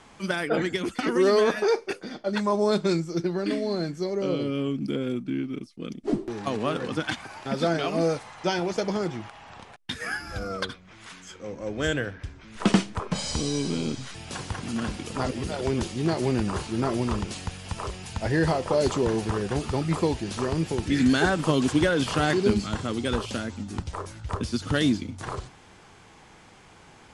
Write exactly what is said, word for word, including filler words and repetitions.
back. Let me get my rematch. I need my ones. Run the ones. Hold on. Oh, no, dude, that's funny. Oh, what was that? Now, Zion, uh, Zion, what's that behind you? Uh, a, a winner. Oh man. Nah, you're not winning. You're not winning this. You're not winning this. I hear how quiet you are over there. Don't don't be focused. You're unfocused. He's mad focused. We gotta distract him. I thought we gotta distract him, dude. This is crazy.